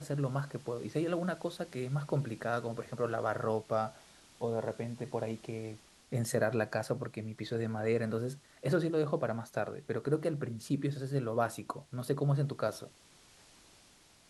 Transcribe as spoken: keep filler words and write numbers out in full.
hacer lo más que puedo. Y si hay alguna cosa que es más complicada, como por ejemplo lavar ropa, o de repente por ahí que encerar la casa porque mi piso es de madera, entonces eso sí lo dejo para más tarde. Pero creo que al principio eso es lo básico. No sé cómo es en tu caso.